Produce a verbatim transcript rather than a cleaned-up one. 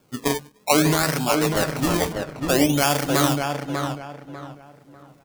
o un arma de guerra, o un arma, un arma, un arma.